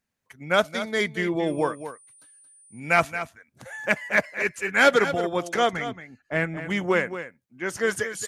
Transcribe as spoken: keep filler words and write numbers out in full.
Nothing, Nothing they do will work. work. Nothing. Nothing. It's inevitable what's coming, coming and, and we, we win. win. Just going to say,